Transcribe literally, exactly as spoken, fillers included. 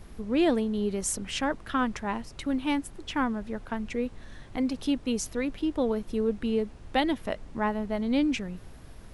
really need is some sharp contrast to enhance the charm of your country, and to keep these three people with you would be a benefit rather than an injury.